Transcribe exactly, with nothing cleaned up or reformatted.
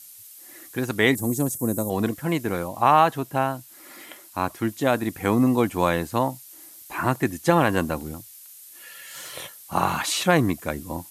그래서 매일 정신없이 보내다가 오늘은 편히 들어요. 아, 좋다. 아, 둘째 아들이 배우는 걸 좋아해서 방학 때 늦잠을 안 잔다고요? 아, 실화입니까, 이거?